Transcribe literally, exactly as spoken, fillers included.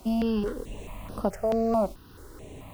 ขอโทษ